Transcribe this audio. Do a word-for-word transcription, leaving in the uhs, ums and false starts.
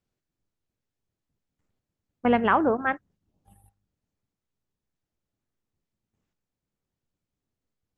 Mày làm lẩu được không anh?